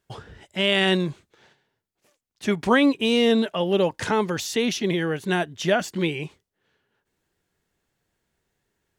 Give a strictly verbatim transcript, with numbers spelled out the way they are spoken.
And to bring in a little conversation here, it's not just me.